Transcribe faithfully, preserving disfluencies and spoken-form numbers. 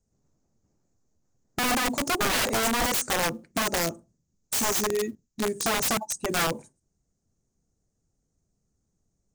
まあでも言葉は英語ですからまだ通じる気はしますけど、